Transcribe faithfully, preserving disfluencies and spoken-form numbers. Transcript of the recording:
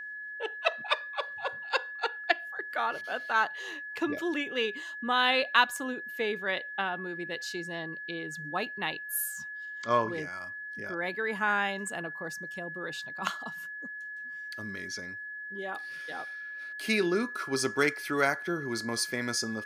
I forgot about that completely. Yeah. My absolute favorite uh, movie that she's in is White Nights. Oh, with yeah. yeah. Gregory Hines and, of course, Mikhail Baryshnikov. Amazing. Yeah, yeah. Key Luke was a breakthrough actor who was most famous in the